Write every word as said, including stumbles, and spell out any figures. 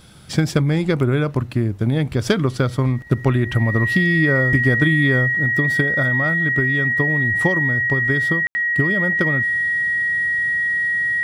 Ciencias médicas, pero era porque tenían que hacerlo, o sea, son de politraumatología, psiquiatría. Entonces, además, le pedían todo un informe después de eso, que obviamente con el